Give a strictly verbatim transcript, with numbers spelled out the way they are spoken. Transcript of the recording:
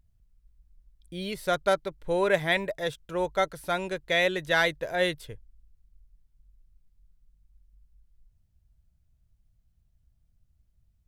ई सतत फोरहैण्ड स्ट्रोकक सङ्ग कयल जाइत अछि।